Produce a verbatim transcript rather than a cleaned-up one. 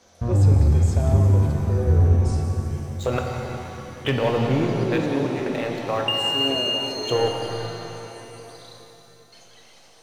Listen to the sound of the birds. So now, did all of these, there's no even ends start. So